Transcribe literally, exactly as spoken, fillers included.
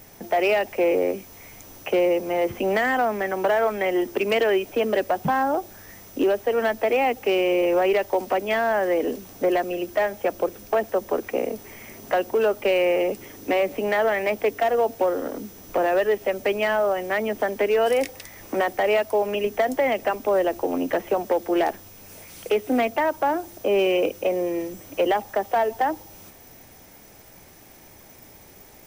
La tarea que, que me designaron, me nombraron el primero de diciembre pasado, y va a ser una tarea que va a ir acompañada del, de la militancia, por supuesto, porque calculo que me designaron en este cargo por, por haber desempeñado en años anteriores una tarea como militante en el campo de la comunicación popular. Es una etapa eh, en el A F C A Salta